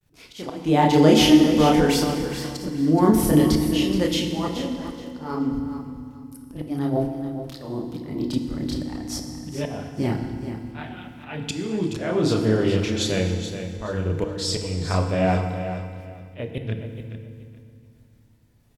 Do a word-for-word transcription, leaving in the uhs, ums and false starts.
She liked the adulation. It brought her some, some warmth and attention that she wanted. Um, but again, I won't, I won't go any deeper into that. So yeah. Yeah, yeah. I, I do, that was a very interesting part of the book, seeing how that, and, and, and,